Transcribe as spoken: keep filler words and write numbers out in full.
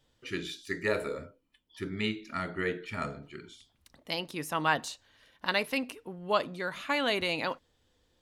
together to meet our great challenges. Thank you so much. And I think what you're highlighting,